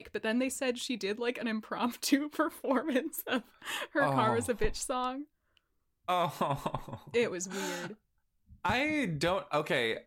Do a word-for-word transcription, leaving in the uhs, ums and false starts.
but then they said she did like an impromptu performance of her oh. Karma's a Bitch song. Oh. It was weird. I don't, okay,